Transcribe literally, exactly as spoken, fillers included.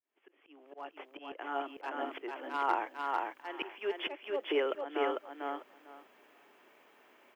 what the um, balances are. And if you check your bill on a